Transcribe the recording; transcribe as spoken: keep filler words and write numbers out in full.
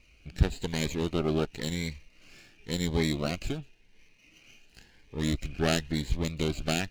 and customize your logo to look any any way you want to. Or you can drag these windows back